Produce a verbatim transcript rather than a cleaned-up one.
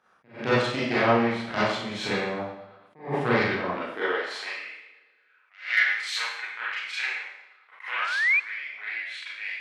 and dusky galleys passing sail, or freighted on a fairy sea.